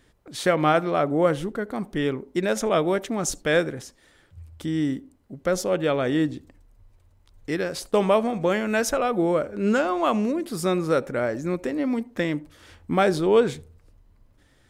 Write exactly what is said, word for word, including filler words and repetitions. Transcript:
chamado Lagoa Juca Campelo. E nessa lagoa tinha umas pedras que o pessoal de Alaide, eles tomavam banho nessa lagoa. Não há muitos anos atrás, não tem nem muito tempo. Mas hoje,